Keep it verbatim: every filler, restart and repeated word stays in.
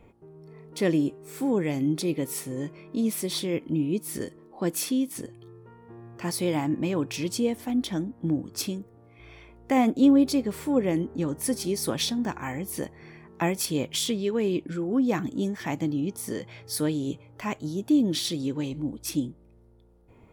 这里妇人这个词意思是女子或妻子，它虽然没有直接翻成母亲，但因为这个妇人有自己所生的儿子，而且是一位乳养婴孩的女子，所以她一定是一位母亲。